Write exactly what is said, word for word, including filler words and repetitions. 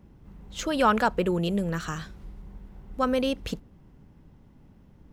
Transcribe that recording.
ช่วยย้อนกลับไปดูนิดนึงนะคะว่าไม่ได้ผิด